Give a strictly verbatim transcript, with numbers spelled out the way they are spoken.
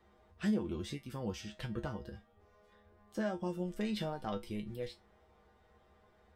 还有有些地方我是看不到的。再来画风非常的岛田，应该是